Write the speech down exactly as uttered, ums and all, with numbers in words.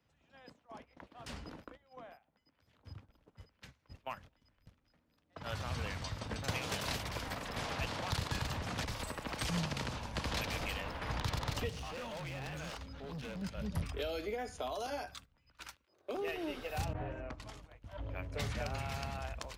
Mark. No, it's not there anymore. There's nothing else. I just want I could get it. Good shit. Oh, yeah, and a full jump. But... Yo, you guys saw that? Ooh. Yeah, you did get out of there, though. Okay. Uh, oh,